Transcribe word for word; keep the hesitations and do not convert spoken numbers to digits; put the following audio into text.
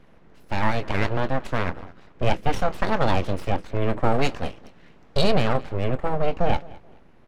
Fairy Godmother Travel, the official travel agency of Communicore Weekly. Email Communicore Weekly at